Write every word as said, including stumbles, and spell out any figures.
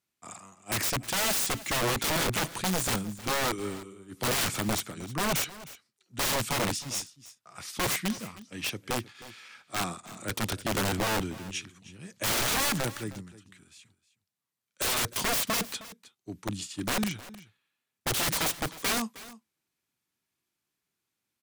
à accepter, c'est que le travail de reprise de, euh, et pendant la fameuse période blanche, deux enfants réussissent à s'enfuir, à échapper à, à la tentative d'enlèvement de, de Michel Fourniret. Elle enlève la plaque d'immatriculation. Elle la transmette aux policiers belges, qui ne transportent pas